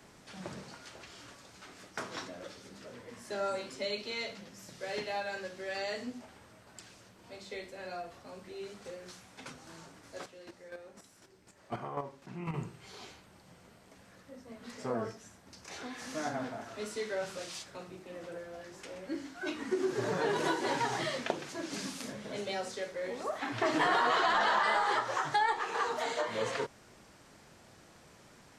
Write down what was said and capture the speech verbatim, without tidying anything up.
So you take it, spread it out on the bread. Make sure it's not all clumpy because that's really gross. Uh, Sorry. Mister Gross likes clumpy peanut butter, I say. And male strippers.